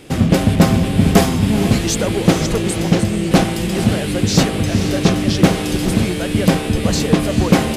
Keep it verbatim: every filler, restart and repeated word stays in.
Мы увидишь того, что не смог изменить. И не знаю, зачем и как дальше мне жить. Все пустые надежды поглощают собой